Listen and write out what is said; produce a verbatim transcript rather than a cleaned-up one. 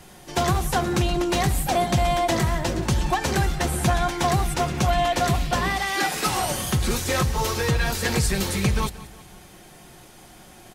Sentidos